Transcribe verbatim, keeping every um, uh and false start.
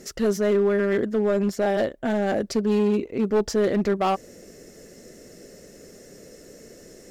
because they were the ones that, uh, to be able to enter